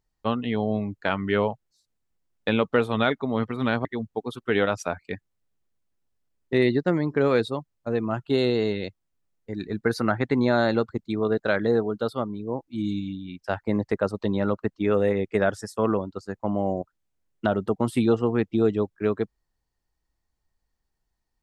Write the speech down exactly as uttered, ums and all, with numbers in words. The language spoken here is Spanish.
y un cambio en lo personal, como mi personaje que un poco superior a Sasuke. Eh, yo también creo eso. Además que el, el personaje tenía el objetivo de traerle de vuelta a su amigo y Sasuke en este caso tenía el objetivo de quedarse solo. Entonces, como Naruto consiguió su objetivo, yo creo que